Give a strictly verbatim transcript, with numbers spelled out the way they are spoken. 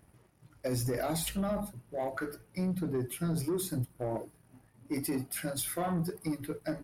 As the astronaut walked into the translucent void, it transformed into an